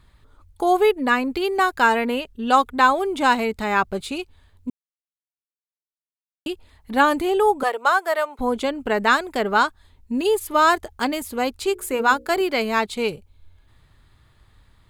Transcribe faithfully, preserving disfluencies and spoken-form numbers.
Covid નાઇન્ટીનના કારણે lockdown જાહેર થયા પછી રાંધેલું ગરમાગરમ ભોજન પ્રદાન કરવા નિઃસ્વાર્થ અને સ્વૈચ્છિક સેવા કરી રહ્યા છે.